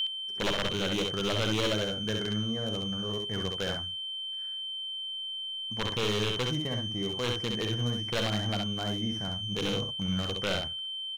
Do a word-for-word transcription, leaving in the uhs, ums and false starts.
que la partidaría, pero la salida de la, del Reino Unido de la Unión Europea. Porque después sí tiene sentido, pues que ellos no ni siquiera manejan la misma divisa de la Unión Europea.